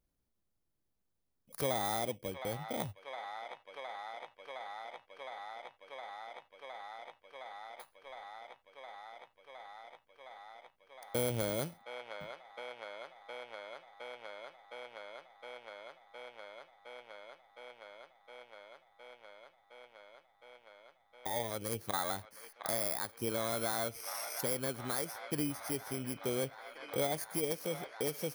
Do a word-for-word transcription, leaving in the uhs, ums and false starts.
Claro, pode perguntar. Claro, claro, claro, claro, claro, claro, claro, claro, claro, claro, claro, claro. Aham. Aham, aham, aham, aham, aham, aham, aham, aham, aham, aham, aham. Oh, nem fala. É, aquilo é uma das cenas mais tristes, assim, de todas. Eu acho que essas, essas